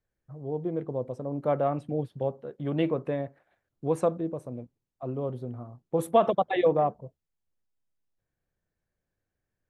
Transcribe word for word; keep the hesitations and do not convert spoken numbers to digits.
वो भी मेरे को बहुत पसंद है, उनका डांस मूव्स बहुत यूनिक होते हैं, वो सब भी पसंद है। अल्लू अर्जुन, हाँ। पुष्पा तो पता ही होगा आपको।